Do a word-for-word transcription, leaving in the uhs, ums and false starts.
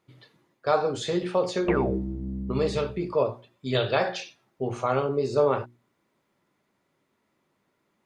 Cada ocell fa el seu niu, només el picot i el gaig ho fan el mes de maig.